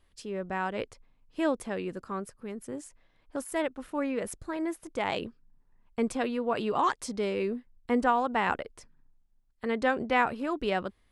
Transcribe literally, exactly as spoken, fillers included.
to you about it. He'll tell you the consequences. He'll set it before you as plain as the day and tell you what you ought to do and all about it. And I don't doubt he'll be able